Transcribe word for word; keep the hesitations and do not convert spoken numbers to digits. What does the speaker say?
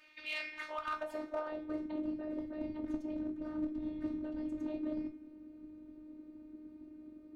Entertainment.